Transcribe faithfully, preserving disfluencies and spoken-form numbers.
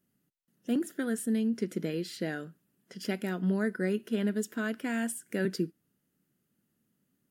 Thanks for listening to today's show. To check out more great cannabis podcasts, go to